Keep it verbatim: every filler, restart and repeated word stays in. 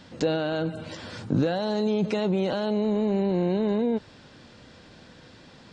ذلك بأن